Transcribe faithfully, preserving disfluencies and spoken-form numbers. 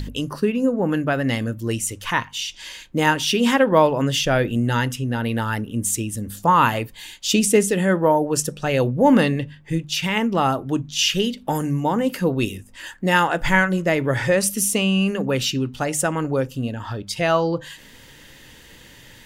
including a woman by the name of Lisa Cash. Now, she had a role on the show in nineteen ninety-nine in season five. She says that her role was to play a woman who Chandler would cheat on Monica with. Now, apparently they rehearsed the scene where she would play someone working in a hotel.